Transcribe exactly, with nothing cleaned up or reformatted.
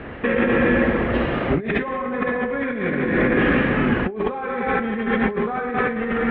Нічого не повинен.